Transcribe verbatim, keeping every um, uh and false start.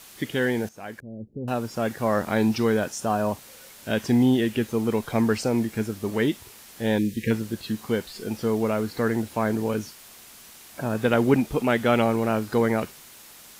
to carrying a sidecar. I still have a sidecar. I enjoy that style. Uh, to me, it gets a little cumbersome because of the weight and because of the two clips. And so what I was starting to find was uh, that I wouldn't put my gun on when I was going out